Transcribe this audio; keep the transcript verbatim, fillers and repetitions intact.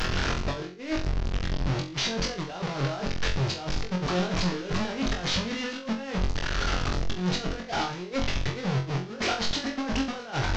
देशाच्या या भागात जास्त दुकानात मिळत नाही काश्मीरी येलो आहे तुमच्याकडे आहे हे बघूनच आश्चर्य वाटलं मला.